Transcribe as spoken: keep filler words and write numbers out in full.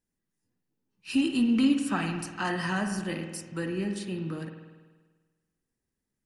He indeed finds Alhazred's burial chamber